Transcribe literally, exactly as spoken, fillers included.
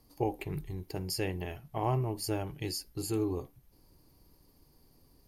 Spoken in Tanzania, one of them is Zulu.